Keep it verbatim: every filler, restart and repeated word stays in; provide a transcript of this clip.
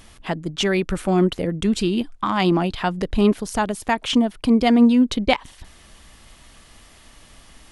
Had the jury performed their duty, I might have the painful satisfaction of condemning you to death.